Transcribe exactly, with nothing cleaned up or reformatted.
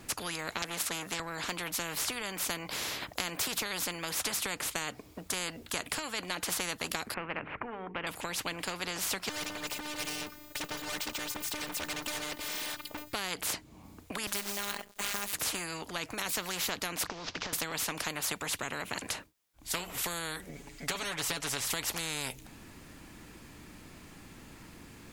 school year. Obviously, there were hundreds of students and, and teachers in most districts that did get COVID. Not to say that they got COVID at school, but of course, when COVID is circulating in the community, people who are teachers and students are going to get it. But we did not have to, like, massively shut down schools because there was some kind of super spreader event. So for Governor DeSantis, it strikes me